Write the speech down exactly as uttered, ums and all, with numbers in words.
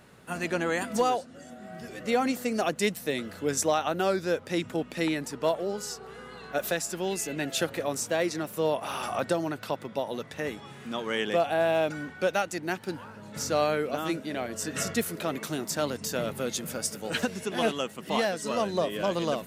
How are they going to react to Well, th the only thing that I did think was, like, I know that people pee into bottles at festivals and then chuck it on stage, and I thought, oh, I don't want to cop a bottle of pee. Not really. But um, but that didn't happen. So no. I think, you know, it's, it's a different kind of clientele at uh, Virgin Festival. There's a lot of love for Five. Yeah, there's well, a lot of love, the, uh, lot of love.